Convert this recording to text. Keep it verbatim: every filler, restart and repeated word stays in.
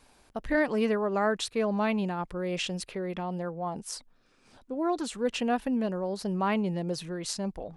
Apparently, there were large-scale mining operations carried on there once. The world is rich enough in minerals, and mining them is very simple.